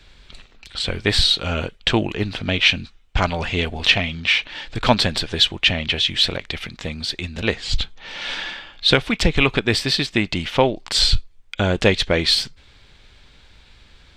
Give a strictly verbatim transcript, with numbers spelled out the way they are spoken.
So this uh, tool information panel here will change. The contents of this will change as you select different things in the list. So if we take a look at this, this is the default uh, database.